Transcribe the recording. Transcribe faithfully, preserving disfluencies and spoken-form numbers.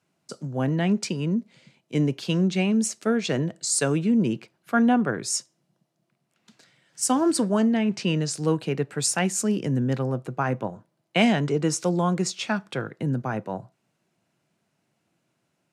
one nineteen in the King James Version, so unique for numbers. Psalms one nineteen is located precisely in the middle of the Bible, and it is the longest chapter in the Bible.